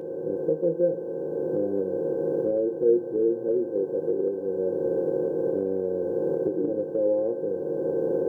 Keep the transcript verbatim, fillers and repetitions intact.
stuff like that. Um, I played really heavy for a couple of years, and then uh, just kind of fell off, and